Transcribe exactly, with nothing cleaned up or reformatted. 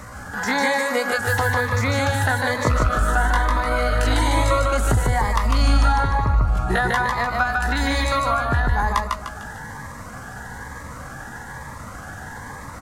Dream niggas for no dreams, I'm the chicken fan of my team. Niggas say I give up, never ever dream, never